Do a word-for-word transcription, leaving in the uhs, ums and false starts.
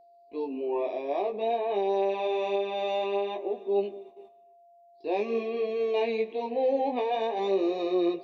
أنتم وآباؤكم سميتموها أنتم